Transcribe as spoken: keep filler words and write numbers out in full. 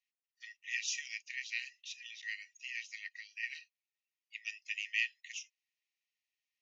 Ampliació de tres anys en les garanties de la caldera i manteniment que suposa.